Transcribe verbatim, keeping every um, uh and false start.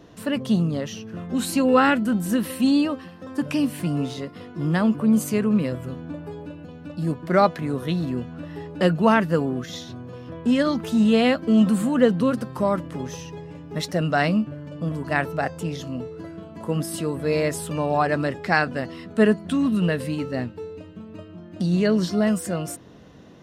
fraquinhas, o seu ar de desafio de quem finge não conhecer o medo. E o próprio rio aguarda-os, ele que é um devorador de corpos, mas também um lugar de batismo, como se houvesse uma hora marcada para tudo na vida. E eles lançam-se